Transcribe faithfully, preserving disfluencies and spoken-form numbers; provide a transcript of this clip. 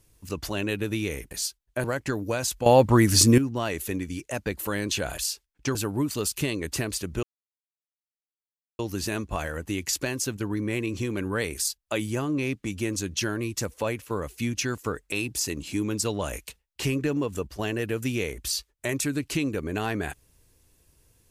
of the Planet of the Apes. Director Wes Ball breathes new life into the epic franchise. As a ruthless king attempts to build his empire at the expense of the remaining human race, a young ape begins a journey to fight for a future for apes and humans alike. Kingdom of the Planet of the Apes. Enter the kingdom in IMAX.